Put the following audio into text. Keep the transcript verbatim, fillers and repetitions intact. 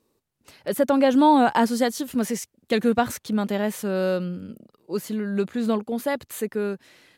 Cet engagement associatif, moi, c'est quelque part ce qui m'intéresse euh, aussi le, le plus dans le concept, c'est que